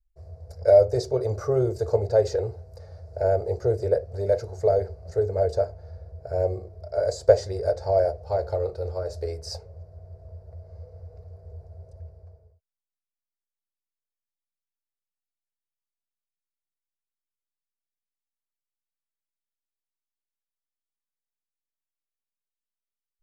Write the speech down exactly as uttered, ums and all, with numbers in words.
Uh, this will improve the commutation, um, improve the, ele the electrical flow through the motor, um, especially at higher, higher current and higher speeds.